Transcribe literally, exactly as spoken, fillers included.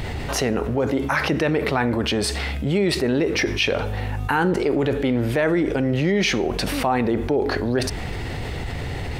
Latin were the academic languages used in literature, and it would have been very unusual to find a book written